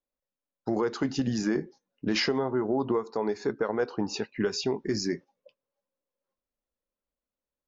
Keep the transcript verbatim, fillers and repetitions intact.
Pour être utilisés, les chemins ruraux doivent en effet permettre une circulation aisée.